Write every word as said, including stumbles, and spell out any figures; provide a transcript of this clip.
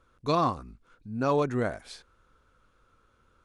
Gone. No address.